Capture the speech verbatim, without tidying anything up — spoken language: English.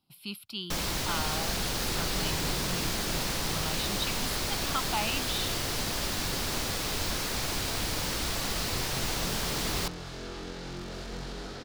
fifty are struggling with relationships. A tough age.